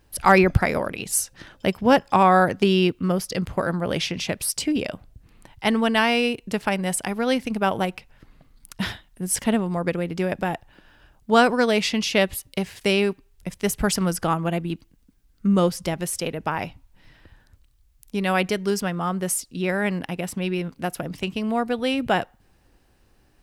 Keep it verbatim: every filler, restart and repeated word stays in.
are your priorities? Like, what are the most important relationships to you? And when I define this, I really think about like, it's kind of a morbid way to do it, but what relationships, if they, if this person was gone, would I be most devastated by? You know, I did lose my mom this year, and I guess maybe that's why I'm thinking morbidly, but